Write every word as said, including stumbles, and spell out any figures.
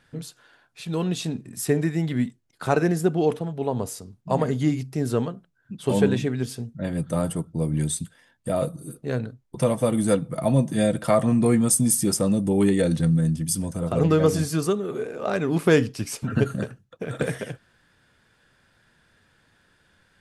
Şimdi onun için senin dediğin gibi Karadeniz'de bu ortamı bulamazsın. Ama Yani Ege'ye gittiğin zaman onu sosyalleşebilirsin. evet daha çok bulabiliyorsun. Ya Yani o taraflar güzel ama eğer karnın doymasını istiyorsan da doğuya geleceğim bence. Bizim o taraflara karın doymasını gelme. istiyorsan e, aynen Urfa'ya gideceksin.